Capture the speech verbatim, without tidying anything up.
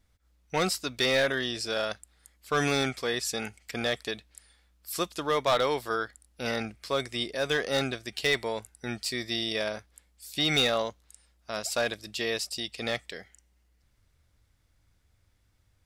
Once the battery is uh, firmly in place and connected, flip the robot over and plug the other end of the cable into the uh, female uh, side of the J S T connector.